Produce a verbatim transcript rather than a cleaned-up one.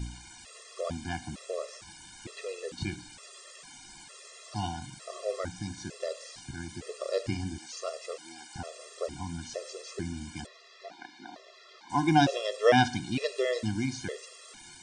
going back and forth between the two. Um, Homer thinks that that's very difficult at the end of the slideshow. Yeah, when Homer says it's screaming again. Organizing and drafting, even during the research,